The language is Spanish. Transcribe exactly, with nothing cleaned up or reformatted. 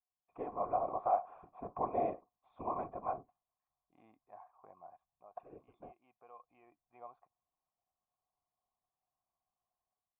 queremos hablar, o sea, se pone sumamente mal. Y, ah, joder, madre, no, sí, y, y, y, pero, y digamos que